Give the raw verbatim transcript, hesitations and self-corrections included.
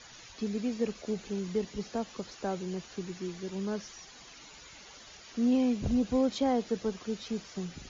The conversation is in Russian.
Телевизор куплен, Сберприставка вставлена в телевизор. У нас не, не получается подключиться.